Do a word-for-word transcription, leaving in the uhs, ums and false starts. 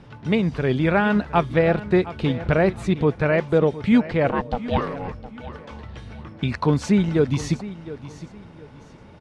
mentre l'Iran avverte che i prezzi potrebbero più che raddoppiare. Il Consiglio di sicurezza